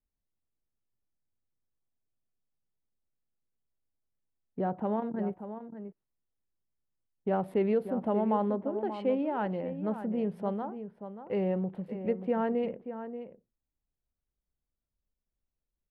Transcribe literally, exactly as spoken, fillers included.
Ya tamam hani tamam hani ya seviyorsun tamam anladım da şey yani nasıl diyeyim sana e, motosiklet yani